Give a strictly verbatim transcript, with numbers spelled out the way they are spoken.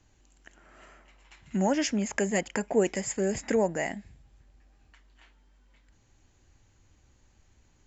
можешь мне сказать какое то свое строгое